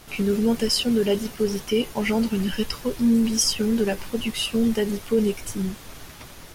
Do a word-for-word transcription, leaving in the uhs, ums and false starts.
qu'une augmentation de l'adiposité engendre une rétro-inhibition de la production d'adiponectine.